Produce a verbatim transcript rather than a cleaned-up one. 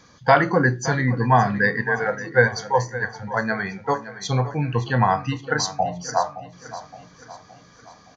Tali collezioni di domande e le relative risposte di accompagnamento sono appunto chiamati responsa.